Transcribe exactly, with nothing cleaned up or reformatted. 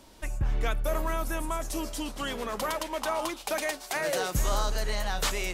Got thirty rounds in my two two three. When I ride with my dog, we thuggin'. First I fuck her, then I feed